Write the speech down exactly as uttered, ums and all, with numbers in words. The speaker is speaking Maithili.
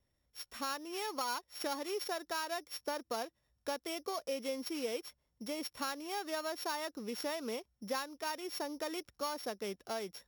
स्थानीय वा शहरी सरकारक स्तर पर कतेको एजेंसी अछि जे स्थानीय व्यवसायक विषय में जानकारी संकलित कऽ सकैत अछि।